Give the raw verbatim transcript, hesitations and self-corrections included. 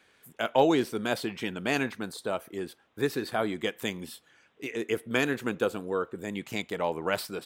always the message in the management stuff is this is how you get things. If management doesn't work, then you can't get all the rest of the